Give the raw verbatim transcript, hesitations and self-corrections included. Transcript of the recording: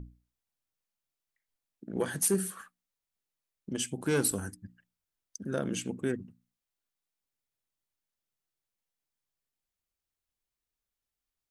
واحد صفر. مش مقياس واحد صفر. لا مش مقياس.